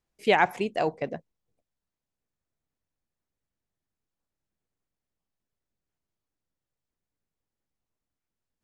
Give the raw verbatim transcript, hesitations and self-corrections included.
في عفريت او كده.